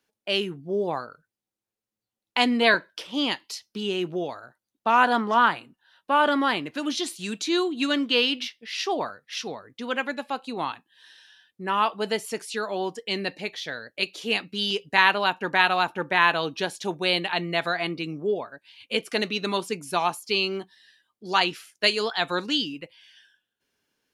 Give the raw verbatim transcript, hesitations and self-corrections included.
a war. And there can't be a war. Bottom line. Bottom line. If it was just you two, you engage, sure, sure. Do whatever the fuck you want. Not with a six-year-old in the picture. It can't be battle after battle after battle just to win a never-ending war. It's going to be the most exhausting life that you'll ever lead.